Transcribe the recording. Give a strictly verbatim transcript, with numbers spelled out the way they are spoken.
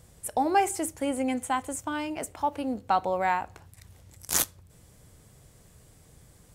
It's almost as pleasing and satisfying as popping bubble wrap.